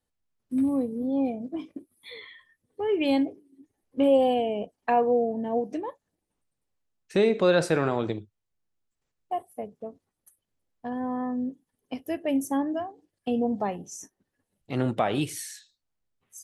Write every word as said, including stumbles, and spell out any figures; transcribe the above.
Muy bien, muy bien. Eh, hago una última. Sí, podría ser una última. Perfecto. Am, estoy pensando en un país. En un país.